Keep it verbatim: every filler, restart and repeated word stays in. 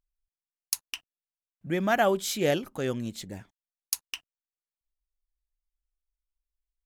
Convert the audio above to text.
Dwe mar auchiel koyo ng'ich ga.